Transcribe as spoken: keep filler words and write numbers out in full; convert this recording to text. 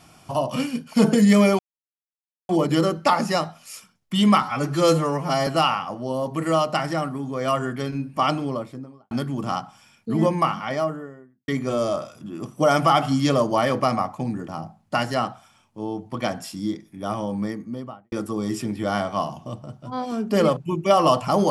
哦，因为我觉得大象比马的个头儿还大，我不知道大象如果要是真发怒了，谁能拦得住它？如果嗯，马要是这个呃忽然发脾气了，我还有办法控制它。大象我不敢骑，然后没没把这个作为兴趣爱好。哦，对了，这样。不不要老谈我。